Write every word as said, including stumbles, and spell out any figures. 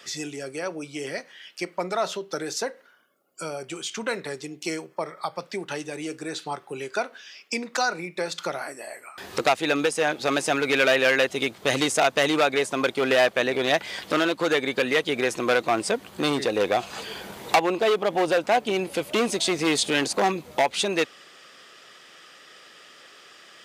Decision लिया गया वो ये है कि पंद्रह सौ तिरसठ जो स्टूडेंट हैं जिनके ऊपर आपत्ति उठाई जा रही है ग्रेस मार्क को लेकर, इनका रीटेस्ट कराया जाएगा। तो काफ़ी लंबे से समय से हम लोग ये लड़ाई लड़ रहे थे कि पहली सा पहली बार ग्रेस नंबर क्यों ले आए, पहले क्यों नहीं आए, तो उन्होंने खुद एग्री कर लिया कि ग्रेस नंबर का कॉन्सेप्ट नहीं चलेगा। अब उनका ये प्रपोजल था कि in fifteen sixty three students को हम ऑप्शन देते